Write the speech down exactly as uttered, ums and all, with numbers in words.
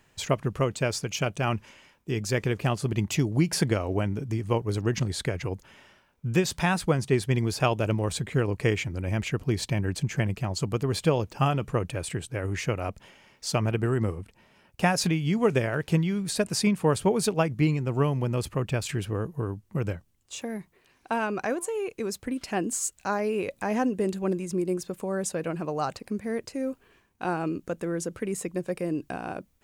Disruptive protests that shut down the Executive Council meeting two weeks ago when the, the vote was originally scheduled. This past Wednesday's meeting was held at a more secure location, the New Hampshire Police Standards and Training Council, but there were still a ton of protesters there who showed up. Some had to be removed. Cassidy, you were there. Can you set the scene for us? What was it like being in the room when those protesters were, were, were there? Sure. Um, I would say it was pretty tense. I, I hadn't been to one of these meetings before, so I don't have a lot to compare it to. Um, but there was a pretty significant uh,